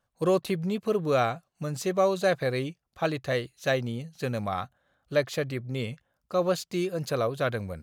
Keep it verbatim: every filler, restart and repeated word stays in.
रथीबनि फोरबोआ मोनसेबाव जाफेरै फालिथाय जायनि जोनोमा लक्षद्वीपनि कवरत्ती ओनसोलाव जादोंमोन।